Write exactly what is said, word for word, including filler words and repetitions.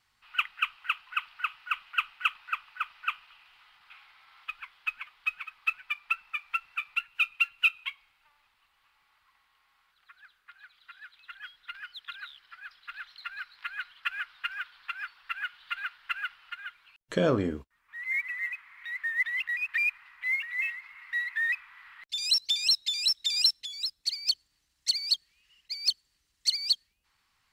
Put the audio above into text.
Curlew.